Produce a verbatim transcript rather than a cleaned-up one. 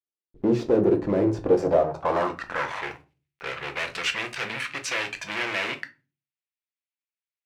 Ist der Gemeindepräsident allein gesprochen? Der Roberto Schmidt hat aufgezeigt, wie allein